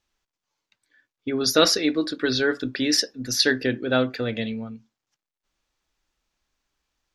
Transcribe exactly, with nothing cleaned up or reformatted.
He was thus able to preserve the peace at the circuit without killing anyone.